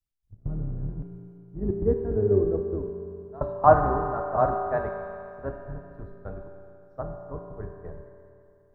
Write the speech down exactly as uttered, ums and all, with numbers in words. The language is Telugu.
నేను విదేశాలలో ఉన్నప్పుడు నా కారును నా కారు మెకానిక్ శ్రద్ధ చూస్తున్నందుకు సంతోషపడిపోయాను.